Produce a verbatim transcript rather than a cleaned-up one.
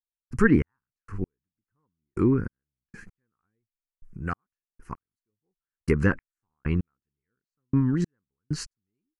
The pretty app would become you, and can I not find give that fine some resemblance to me?